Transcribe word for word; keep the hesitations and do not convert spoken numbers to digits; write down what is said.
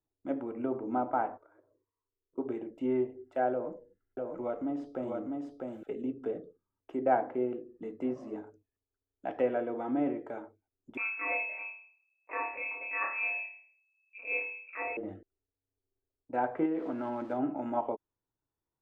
me but lobo mapat gubedo tye calo rwot me Spain Felipe ki dok Letizia latelo lobo America dok onongo dong omoko